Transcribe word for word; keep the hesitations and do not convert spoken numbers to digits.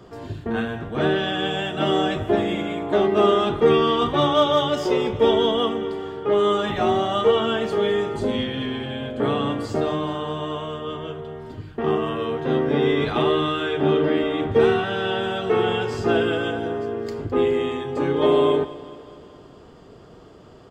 And when I think of the cross he bore, my eyes with teardrops start. Out of the ivory palaces into a